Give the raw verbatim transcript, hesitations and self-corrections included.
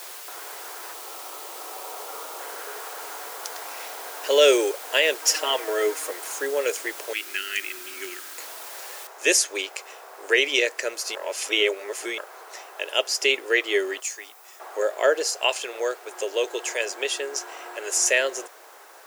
Hello, I am Tom Rowe from Free one oh three point nine in New York. This week, Radio comes to you off an upstate radio retreat where artists often work with the local transmissions and the sounds of